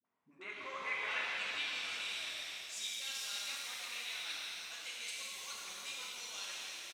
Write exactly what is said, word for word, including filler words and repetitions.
ਦੇਖੋ ਇਹ ਗੱਲ ਕਿੰਨੀ ਸੀਟਾਂ ਸਾਰੀਆਂ ਕੱਟ ਗਈਆਂ ਹਨ ਅਤੇ ਇਸ ਤੋਂ ਬਹੁਤ ਵੱਡੀ ਬਦਬੂ ਆ ਰਹੀ ਹੈ।